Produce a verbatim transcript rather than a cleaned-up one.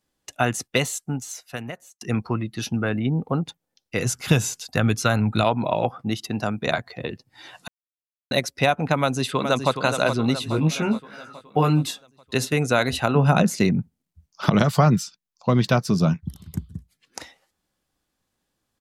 als bestens vernetzt im politischen Berlin und er ist Christ, der mit seinem Glauben auch nicht hinterm Berg hält. Experten kann man sich für unseren Podcast also nicht wünschen und deswegen sage ich Hallo, Herr Alsleben. Hallo, Herr Franz. Freue mich, da zu sein.